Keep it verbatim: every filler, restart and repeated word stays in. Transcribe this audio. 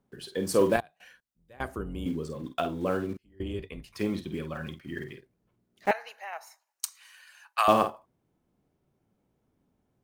And so that that for me was a, a learning period and continues to be a learning period. How did he pass? Uh,